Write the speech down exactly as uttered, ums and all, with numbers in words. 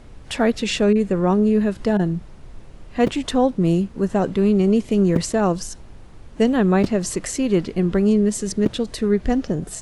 try to show you the wrong you have done. Had you told me, without doing anything yourselves, then I might have succeeded in bringing Missus Mitchell to repentance.